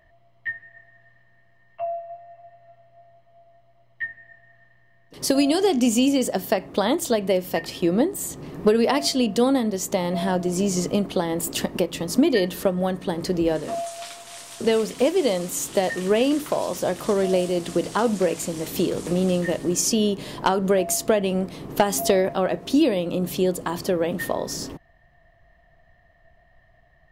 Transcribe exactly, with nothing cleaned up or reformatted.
So we know that diseases affect plants like they affect humans, but we actually don't understand how diseases in plants tra get transmitted from one plant to the other. There was evidence that rainfalls are correlated with outbreaks in the field, meaning that we see outbreaks spreading faster or appearing in fields after rainfalls.